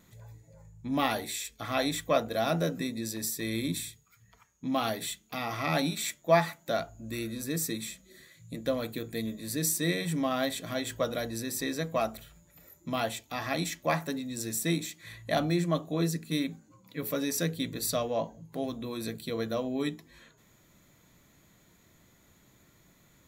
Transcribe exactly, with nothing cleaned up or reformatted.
mais a raiz quadrada de dezesseis, mais a raiz quarta de dezesseis. Então, aqui eu tenho dezesseis, mais a raiz quadrada de dezesseis é quatro. Mas a raiz quarta de dezesseis é a mesma coisa que eu fazer isso aqui, pessoal. Ó, por dois aqui vai dar oito.